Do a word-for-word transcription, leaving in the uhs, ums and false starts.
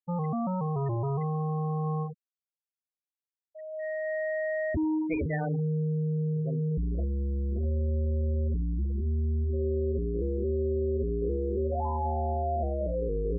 Take it down.